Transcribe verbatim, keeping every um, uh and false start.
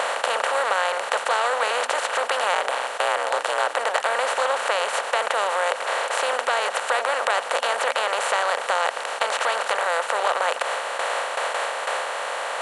came to her mind, the flower raised its drooping head, and, looking up into the earnest little face bent over it, seemed by its fragrant breath to answer Annie's silent thought, and strengthen her for what might.